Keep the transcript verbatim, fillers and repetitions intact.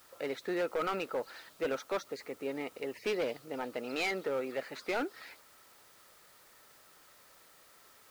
el estudio económico de los costes que tiene el C I D E de mantenimiento y de gestión,